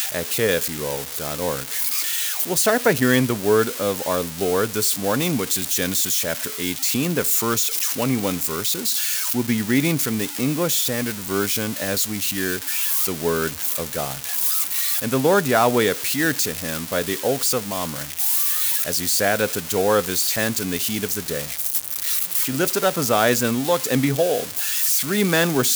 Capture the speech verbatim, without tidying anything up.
at k f u o dot org. We'll start by hearing the word of our Lord this morning, which is Genesis chapter eighteen, the first twenty-one verses. We'll be reading from the English Standard Version as we hear the word of God. And the Lord Yahweh appeared to him by the oaks of Mamre, as he sat at the door of his tent in the heat of the day. He lifted up his eyes and looked, and behold, three men were